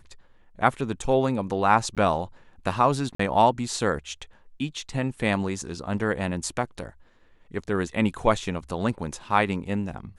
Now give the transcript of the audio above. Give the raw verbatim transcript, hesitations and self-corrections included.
After the tolling of the last bell, the houses may all be searched. Each ten families is under an inspector, if there is any question of delinquents hiding in them.